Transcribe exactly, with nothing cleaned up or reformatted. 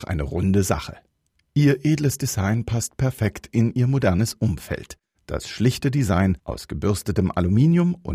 eine runde Sache. Ihr edles Design passt perfekt in ihr modernes Umfeld. Das schlichte Design aus gebürstetem Aluminium und